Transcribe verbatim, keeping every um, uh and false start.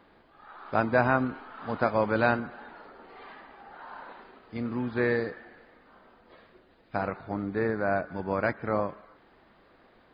بنده هم متقابلا این روز فرخنده و مبارک را